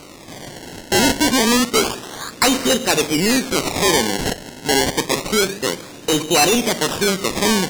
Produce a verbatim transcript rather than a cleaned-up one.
En estos momentos hay cerca de quinientos jóvenes, de los que por cierto el cuarenta por ciento son